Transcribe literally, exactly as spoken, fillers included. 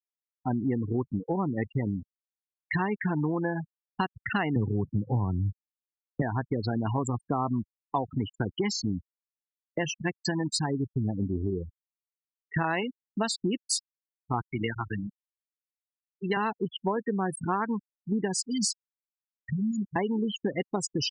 an ihren roten Ohren erkennen. Kai Kanone hat keine roten Ohren. Er hat ja seine Hausaufgaben auch nicht vergessen. Er streckt seinen Zeigefinger in die Höhe. »Kai, was gibt's?« fragt die Lehrerin. »Ja, ich wollte mal fragen, wie das ist, eigentlich für etwas